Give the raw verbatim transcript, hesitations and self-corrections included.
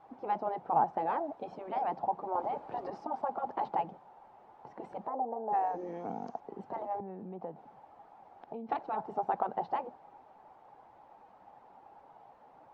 qui va tourner pour Instagram et celui-là il va te recommander plus de cent cinquante hashtags. Parce que c'est pas les mêmes, euh, c'est pas les mêmes méthodes. Et une fois que tu vas avoir tes cent cinquante hashtags,